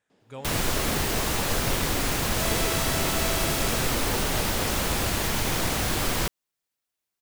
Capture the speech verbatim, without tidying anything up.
Going.